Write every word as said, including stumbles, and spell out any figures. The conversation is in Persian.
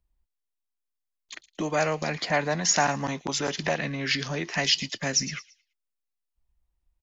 دو برابر کردن سرمایه‌گذاری در انرژیهای تجدیدپذیر